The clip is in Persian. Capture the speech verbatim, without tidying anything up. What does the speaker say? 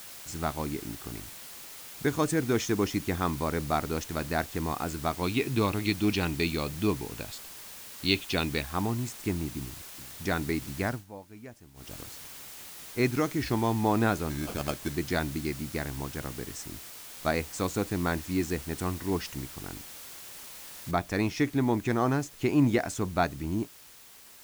وقایع می‌کنیم. به خاطر داشته باشید که همواره برداشت و درک ما از وقایع دارای دو جنبه یا دو بعد است. یک جنبه همانی است که می‌بینیم، جنبه دیگر واقعیت ماجراست. ادراک شما مانع از آن می‌شود که به جنبه دیگر ماجرا برسید و احساسات منفی ذهنتان رشد می‌کنند. بدترین شکل ممکن آن است که این یأس و بدبینی